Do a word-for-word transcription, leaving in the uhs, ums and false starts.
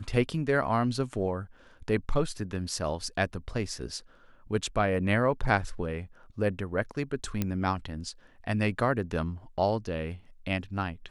Taking their arms of war, they posted themselves at the places, which by a narrow pathway led directly between the mountains, and they guarded them all day and night.